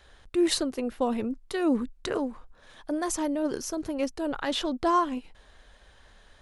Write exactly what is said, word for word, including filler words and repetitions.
Do something for him, do, do. Unless I know that something is done, I shall die.